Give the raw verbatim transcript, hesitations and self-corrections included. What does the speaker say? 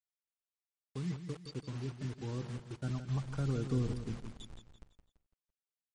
Con esto se convierte en el jugador mexicano más caro de todos los tiempos.